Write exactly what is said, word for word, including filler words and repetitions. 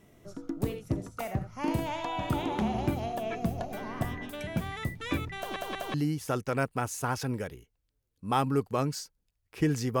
Wits instead of hair. ली सल्तनतमा शासन गरे। Mamluk वंश, खिलजी